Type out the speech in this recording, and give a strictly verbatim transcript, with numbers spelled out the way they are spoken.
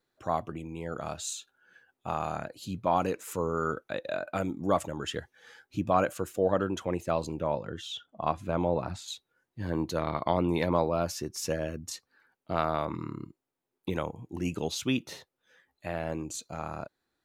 property near us. Uh, he bought it for, uh, um, rough numbers here. He bought it for four hundred twenty thousand dollars off of M L S. And uh, on the M L S, it said, um, you know, legal suite. And uh,